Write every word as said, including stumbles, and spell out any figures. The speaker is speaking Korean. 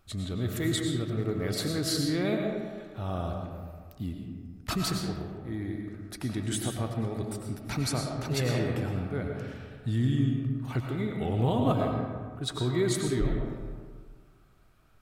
증점이 페이스북이라든가 이런 에스엔에스에 아, 이 탐색보도, 이 특히 이제 뉴스타파 같은 경우도 탐사, 탐색하고 예. 이렇게 하는데 이 활동이 어마어마해요. 그래서 거기에 스토리요.